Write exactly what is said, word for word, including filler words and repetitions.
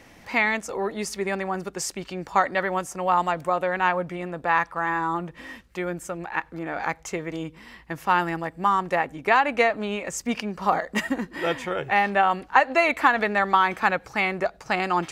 Parents or used to be the only ones with the speaking part, and every once in a while my brother and I would be in the background doing some, you know, activity. And finally I'm like, Mom, Dad, you got to get me a speaking part. That's right. And um, I, they had kind of in their mind kind of planned plan on